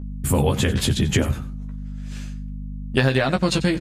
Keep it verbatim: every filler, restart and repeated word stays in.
få overtalt til dit job. Jeg havde de andre på tapet.